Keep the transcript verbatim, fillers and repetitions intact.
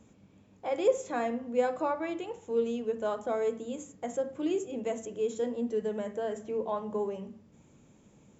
at this time we are cooperating fully with the authorities as a police investigation into the matter is still ongoing